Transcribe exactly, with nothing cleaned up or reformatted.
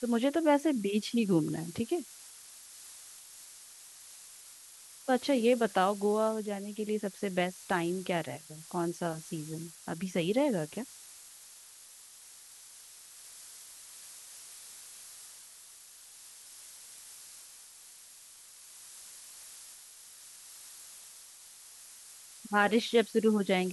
तो मुझे तो वैसे बीच ही घूमना है, ठीक है। तो अच्छा ये बताओ, गोवा जाने के लिए सबसे बेस्ट टाइम क्या रहेगा, कौन सा सीजन अभी सही रहेगा क्या? बारिश जब शुरू हो जाएंगी